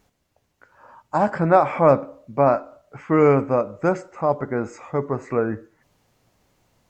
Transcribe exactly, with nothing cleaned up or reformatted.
I cannot help but feel that this topic is hopelessly